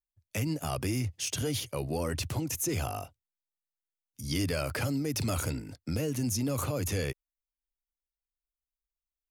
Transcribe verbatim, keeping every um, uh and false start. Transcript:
n a b award punkt c h. Jeder kann mitmachen. Melden Sie noch heute